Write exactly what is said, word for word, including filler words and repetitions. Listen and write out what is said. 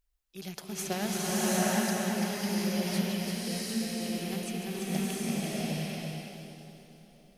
Il a trois sœurs.